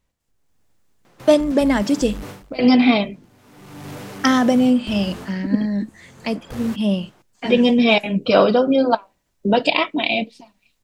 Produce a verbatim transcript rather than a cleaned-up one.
Bên bên nào chứ chị? Bên ngân hàng. À, bên ngân hàng. À, i tê ngân hàng. I tê ngân hàng kiểu giống như là mấy cái app mà em xài